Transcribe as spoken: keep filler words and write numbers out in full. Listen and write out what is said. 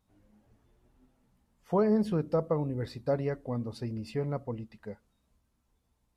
Fue en su etapa universitaria cuando se inició en la política.